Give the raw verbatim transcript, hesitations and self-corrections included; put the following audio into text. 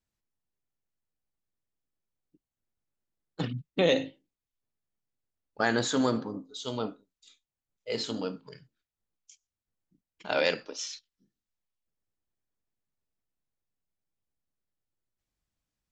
Bueno, es un buen punto, es un buen punto, es un buen punto. A ver, pues.